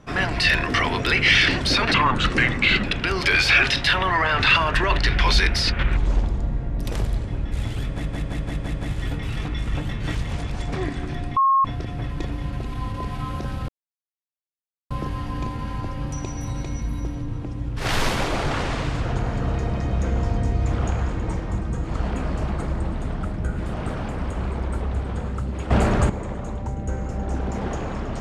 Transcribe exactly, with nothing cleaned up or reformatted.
Mountain, probably. Sometimes ancient builders had to tunnel around hard rock deposits.